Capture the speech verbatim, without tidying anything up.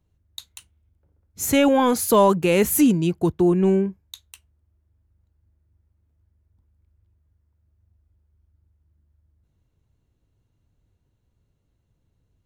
Ṣé wọ́n ń sọ Gẹ̀ẹ́sì ní Cotonou?